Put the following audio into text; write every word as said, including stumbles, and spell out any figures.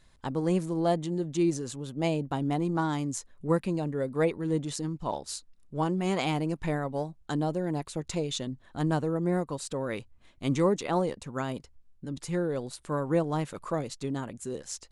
I believe the legend of Jesus was made by many minds working under a great religious impulse. One man adding a parable, another an exhortation, another a miracle story, and George Eliot to write, "The materials for a real life of Christ do not exist."